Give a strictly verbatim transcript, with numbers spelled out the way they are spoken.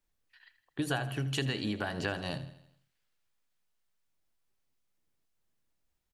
Güzel. Türkçe de iyi bence hani.